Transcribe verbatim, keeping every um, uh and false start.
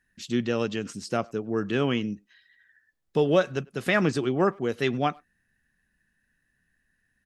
due diligence and stuff that we're doing. But what the, the families that we work with, they want